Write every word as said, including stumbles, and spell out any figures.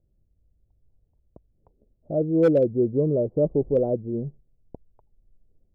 hafi wole dzodzom le seƒoƒo la dzi.